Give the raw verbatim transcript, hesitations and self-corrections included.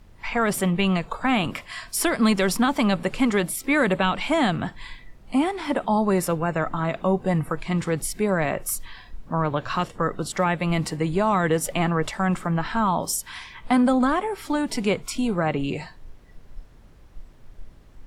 Harrison being a crank, certainly there's nothing of the kindred spirit about him. Anne had always a weather eye open for kindred spirits. Marilla Cuthbert was driving into the yard as Anne returned from the house, and the latter flew to get tea ready.